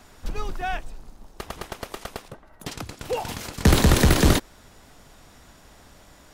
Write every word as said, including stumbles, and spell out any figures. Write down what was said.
Blue dead!